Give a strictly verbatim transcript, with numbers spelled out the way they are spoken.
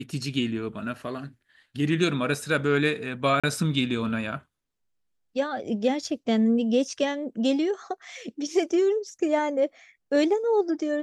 itici geliyor bana falan. Geriliyorum ara sıra, böyle e, bağırasım geliyor ona ya. Ya gerçekten hani geç gel geliyor. Bize diyoruz ki yani öğlen oldu diyoruz.